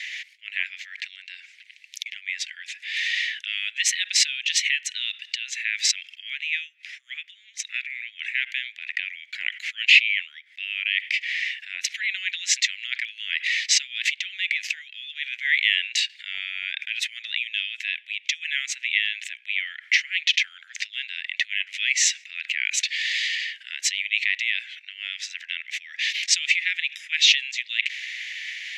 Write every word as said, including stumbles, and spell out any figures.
one half of Earth to Linda. You know me as Earth. Uh, this episode, just heads up, does have some audio problems. I don't know what happened, but it got all kind of crunchy and robotic. Uh, it's pretty annoying to listen to, I'm not going to lie. So if you don't make it through all the way to the very end, uh, I just wanted to let you know that we do announce at the end that we are trying to turn Earth to Linda into an advice podcast. Uh, it's a unique idea. No one else has ever done it before. So if you have any questions you'd like...